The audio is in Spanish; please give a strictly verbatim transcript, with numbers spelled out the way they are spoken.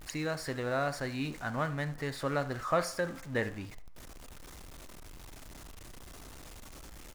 celebradas allí anualmente son las del Ulster Derby.